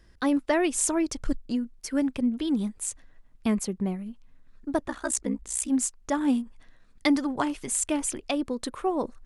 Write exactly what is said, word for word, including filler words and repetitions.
"I am very sorry to put you to inconvenience," answered Mary, "but the husband seems dying, and the wife is scarcely able to crawl."